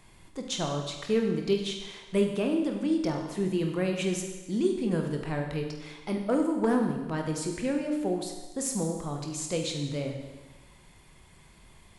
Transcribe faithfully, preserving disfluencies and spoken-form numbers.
The charge clearing the ditch, they gained the redoubt through the embrasures, leaping over the parapet and overwhelming by their superior force the small parties stationed there.